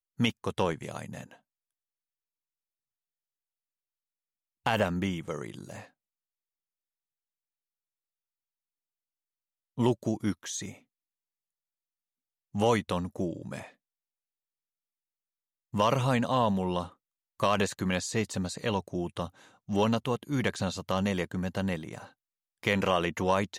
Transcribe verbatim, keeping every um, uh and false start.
Mikko Toiviainen. Adam Beaverille. Luku yksi. Voiton kuume. Varhain aamulla kahdeskymmenesseitsemäs elokuuta vuonna tuhatyhdeksänsataaneljäkymmentäneljä kenraali Dwight